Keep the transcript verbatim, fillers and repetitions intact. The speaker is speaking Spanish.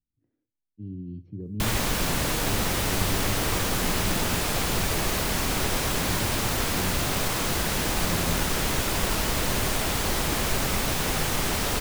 Y si dominas